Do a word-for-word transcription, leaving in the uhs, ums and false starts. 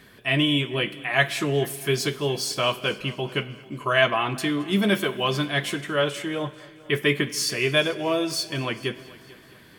any like actual physical stuff that people could grab onto, even if it wasn't extraterrestrial, if they could say that it was and like get